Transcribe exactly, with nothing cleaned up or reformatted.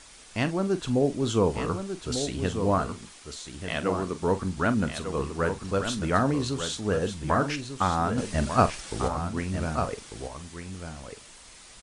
And when the tumult was over, the, the sea had over, won. The sea had and won. Over the broken remnants and of those red cliffs, the armies of Slid marched on and up the long green valley.